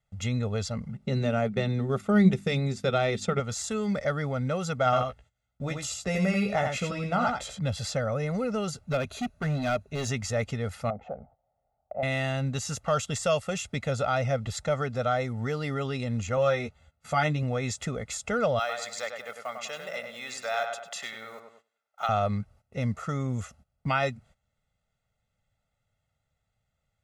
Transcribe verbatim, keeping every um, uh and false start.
jingoism, in that I've been referring to things that I sort of assume everyone knows about, which, which they may actually not necessarily. And one of those that I keep bringing up is executive function. And this is partially selfish because I have discovered that I really, really enjoy finding ways to externalize executive function and use that to um, improve my